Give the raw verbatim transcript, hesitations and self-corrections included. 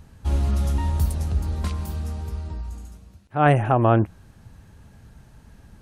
Hi, I'm on.